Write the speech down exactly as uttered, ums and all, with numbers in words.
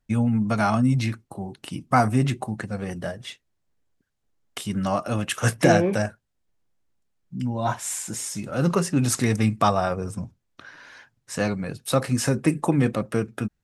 E um brownie de cookie. Pavê de cookie, na verdade. Que no... Eu vou te contar, Sim. tá? Nossa senhora. Eu não consigo descrever em palavras, não. Sério mesmo. Só que você tem que comer pra, pra, pra